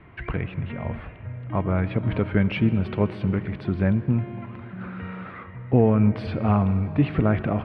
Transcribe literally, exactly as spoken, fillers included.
Gespräch nicht auf. Aber ich habe mich dafür entschieden, es trotzdem wirklich zu senden und ähm, dich vielleicht auch